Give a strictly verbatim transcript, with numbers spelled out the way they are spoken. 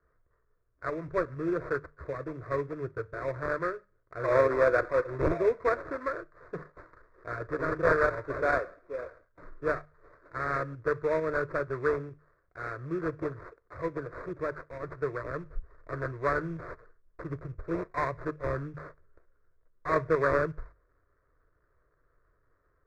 At one point, Muta starts clubbing Hogan with the bell hammer. I oh, know, yeah, that part. Legal question mark? uh, did not know that. Yeah. Yeah. Um, they're brawling outside the ring. Uh, Muta gives Hogan a suplex onto the ramp and then runs to the complete opposite end of the ramp